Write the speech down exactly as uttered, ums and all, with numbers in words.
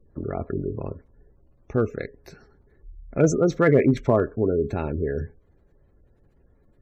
I'm dropping and move on. Perfect. Let's, let's break out each part one at a time here.